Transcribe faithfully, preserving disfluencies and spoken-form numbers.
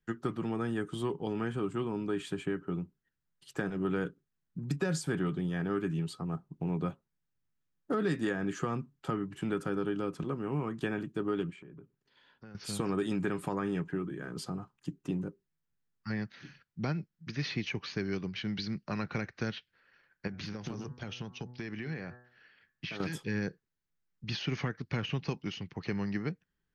Çocuk da durmadan Yakuza olmaya çalışıyordu. Onu da işte şey yapıyordun. İki tane böyle bir ders veriyordun yani öyle diyeyim sana onu da. Öyleydi yani şu an tabii bütün detaylarıyla hatırlamıyorum ama genellikle böyle bir şeydi. Evet, evet. Sonra da indirim falan yapıyordu yani sana gittiğinde. Aynen. Ben bir de şeyi çok seviyordum. Şimdi bizim ana karakter e, birden Hı fazla hı. persona toplayabiliyor ya. İşte Evet. e, bir sürü farklı persona topluyorsun Pokemon gibi.